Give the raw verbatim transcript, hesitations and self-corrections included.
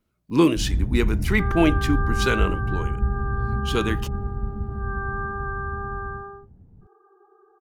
Lunacy. We have a three point two percent unemployment. So they're